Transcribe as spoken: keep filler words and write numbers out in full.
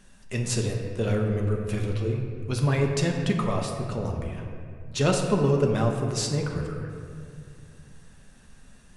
incident that I remember vividly was my attempt to cross the Columbia, just below the mouth of the Snake River.